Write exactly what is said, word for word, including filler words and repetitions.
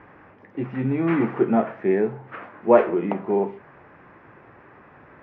If you knew you could not fail, what would you go